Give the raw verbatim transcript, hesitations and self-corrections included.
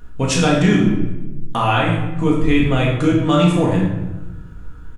What should I do? I, who have paid my good money for him?